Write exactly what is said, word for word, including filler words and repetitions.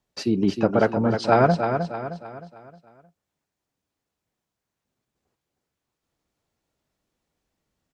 Sí, lista sí, para lista comenzar. Para comenzar.